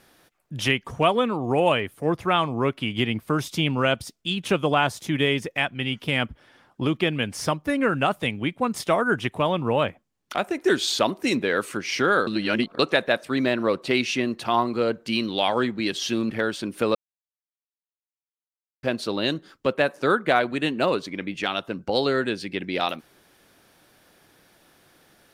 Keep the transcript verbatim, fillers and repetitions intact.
Jaquelin Roy, fourth round rookie, getting first team reps each of the last two days at minicamp. Luke Inman, something or nothing? Week one starter, Jaquelin Roy. I think there's something there for sure. You looked at that three-man rotation, Tonga, Dean Lowry, we assumed Harrison Phillips pencil in, but that third guy, we didn't know. Is it going to be Jonathan Bullard? Is it going to be Autumn